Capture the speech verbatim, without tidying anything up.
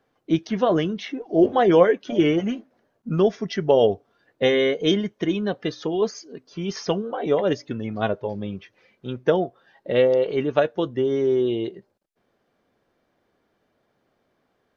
equivalente ou maior que ele no futebol. É, ele treina pessoas que são maiores que o Neymar atualmente. Então, é, ele vai poder